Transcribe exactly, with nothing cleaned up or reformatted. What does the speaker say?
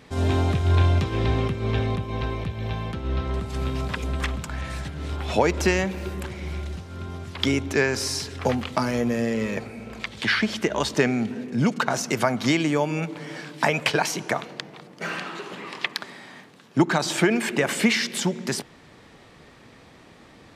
Heute geht es um eine Geschichte aus dem Lukas-Evangelium, ein Klassiker. Lukas fünf, der Fischzug des